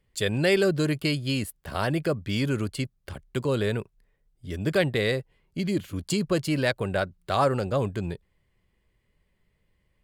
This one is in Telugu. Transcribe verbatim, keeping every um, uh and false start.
చెన్నైలో దొరికే ఈ స్థానిక బీరు రుచి తట్టుకోలేను, ఎందుకంటే ఇది రుచీపచీ లేకుండా దారుణంగా ఉంటుంది.